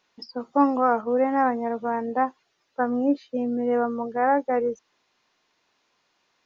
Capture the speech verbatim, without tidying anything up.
isoko ngo ahure n'Abanyarwanda bamwishimire bamugaragarize